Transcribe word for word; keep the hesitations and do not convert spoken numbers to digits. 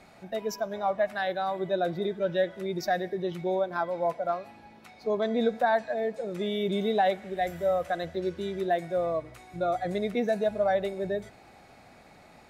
Tech is coming out at Naigaon with a luxury project. We decided to just go and have a walk around. So when we looked at it, we really liked, we liked the connectivity, we liked the, the amenities that they are providing with it.